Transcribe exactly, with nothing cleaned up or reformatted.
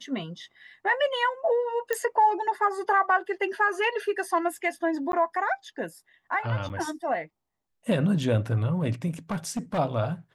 Mas, menino, o, o psicólogo não faz o trabalho que ele tem que fazer, ele fica só nas questões burocráticas. Aí não Ah, mas adianta, ué. é, não adianta não, ele tem que participar lá.